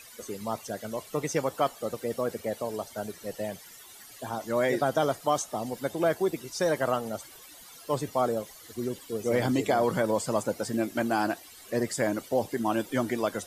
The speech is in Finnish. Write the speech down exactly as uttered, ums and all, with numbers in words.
siinä matsia. No, toki siellä voit katsoa, että okei, toi tekee tollasta ja nyt me teen tähän joo, ei... jotain tällaista vastaan, mutta ne tulee kuitenkin selkärangasta tosi paljon juttuja. Joo, eihän mikään urheilu ole sellaista, että sinne mennään erikseen pohtimaan jonkinlaista